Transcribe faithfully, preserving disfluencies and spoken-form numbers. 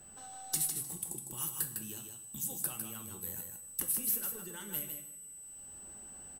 जिसने खुद को पाक कर लिया वो कामयाब हो गया। तफसीर सिरातुल जिनान में